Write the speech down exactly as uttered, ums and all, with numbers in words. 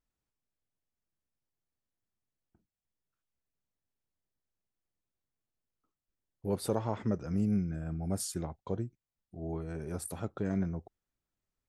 هو بصراحة أحمد أمين ممثل عبقري، ويستحق يعني إنه